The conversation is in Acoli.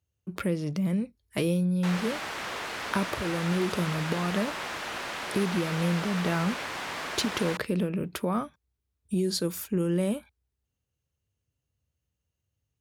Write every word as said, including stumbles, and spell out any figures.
President aye nyinge Apollo Milton Obote, Idi Amin Dada, Tito Okello Lutwa, Yusuf Lule,